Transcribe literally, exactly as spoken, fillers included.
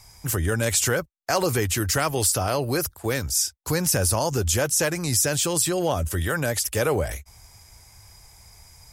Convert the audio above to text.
For your next trip, elevate your travel style with Quince. Quince has all the jet-setting essentials you'll want for your next getaway.